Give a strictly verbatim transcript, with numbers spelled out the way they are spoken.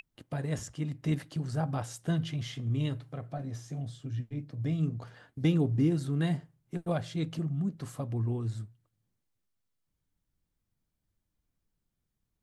que parece que ele teve que usar bastante enchimento para parecer um sujeito bem, bem obeso, né? Eu achei aquilo muito fabuloso.